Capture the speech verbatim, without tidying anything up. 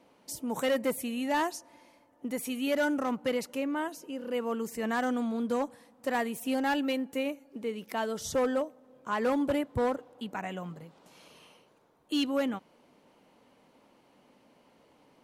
Mujeres decididas decidieron romper esquemas y revolucionaron un mundo tradicionalmente dedicado solo al hombre, por y para el hombre. Y bueno,